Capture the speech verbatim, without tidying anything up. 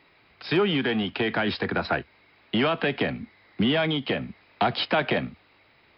強い揺れに警戒してください。岩手県、宮城県、秋田県。